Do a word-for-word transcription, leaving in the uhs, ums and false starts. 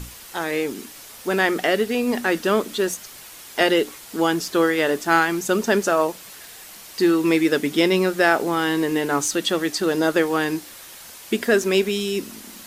I, when I'm editing, I don't just edit one story at a time. Sometimes I'll do maybe the beginning of that one and then I'll switch over to another one because maybe